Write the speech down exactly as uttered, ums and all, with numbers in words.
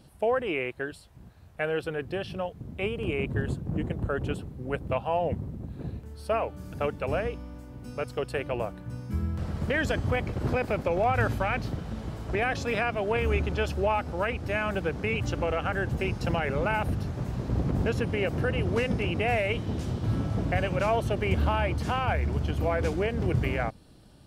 forty acres, and there's an additional eighty acres you can purchase with the home. So, without delay, let's go take a look. Here's a quick clip of the waterfront. We actually have a way we can just walk right down to the beach about one hundred feet to my left. This would be a pretty windy day, and it would also be high tide, which is why the wind would be up.